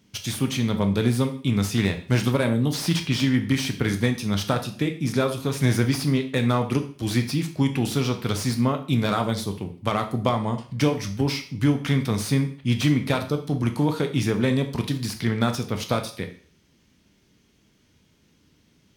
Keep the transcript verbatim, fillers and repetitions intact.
случаи на вандализъм и насилие. Междувременно всички живи бивши президенти на щатите излязоха с независими една от друг позиции, в които осъждат расизма и неравенството. Барак Обама, Джордж Буш, Бил Клинтън син и Джимми Картер публикуваха изявления против дискриминацията в щатите.